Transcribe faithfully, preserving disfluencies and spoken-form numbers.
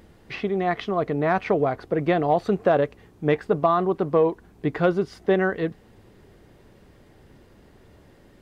sheeting action like a natural wax, but again, all synthetic, makes the bond with the boat. Because it's thinner, it